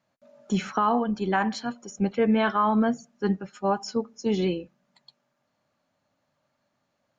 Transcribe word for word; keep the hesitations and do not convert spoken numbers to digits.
Die Frau und die Landschaft des Mittelmeerraumes sind bevorzugt Sujet.